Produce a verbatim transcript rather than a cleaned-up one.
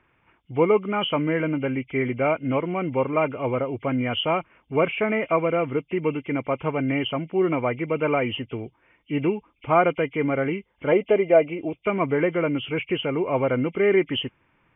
Bologna ಸಮ್ಮೇಳನದಲ್ಲಿ ಕೇಳಿದ Norman Borlaug ಅವರ ಉಪನ್ಯಾಸ ವರ್ಷಣೆ ಅವರ ವೃತ್ತಿ ಬದುಕಿನ ಪಥವನ್ನೇ ಸಂಪೂರ್ಣವಾಗಿ ಬದಲಾಯಿಸಿತು. ಇದು ಭಾರತಕ್ಕೆ ಮರಳಿ ರೈತರಿಗಾಗಿ ಉತ್ತಮ ಬೆಳೆಗಳನ್ನು ಸೃಷ್ಟಿಸಲು ಅವರನ್ನು ಪ್ರೇರೇಪಿಸಿತು.